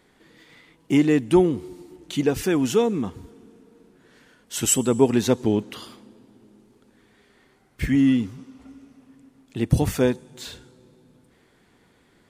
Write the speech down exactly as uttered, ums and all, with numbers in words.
Et les dons qu'il a faits aux hommes, ce sont d'abord les apôtres, puis les prophètes,